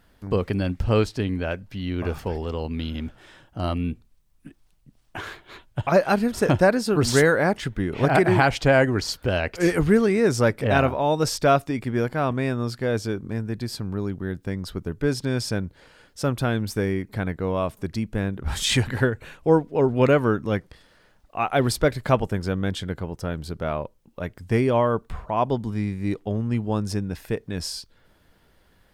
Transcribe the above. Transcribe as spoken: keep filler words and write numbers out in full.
book and then posting that beautiful oh, little meme. Um, I, I'd have to say that is a Res- rare attribute. Like it, hashtag respect. It really is. Like yeah. out of all the stuff that you could be like, oh man, those guys, man, they do some really weird things with their business, and sometimes they kind of go off the deep end about sugar or or whatever. Like I, I respect a couple things I mentioned a couple times about like they are probably the only ones in the fitness